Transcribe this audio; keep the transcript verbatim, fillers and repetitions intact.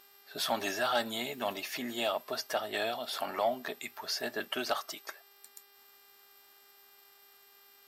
Ce sont des araignées dont les filières postérieures sont longues et possèdent deux articles.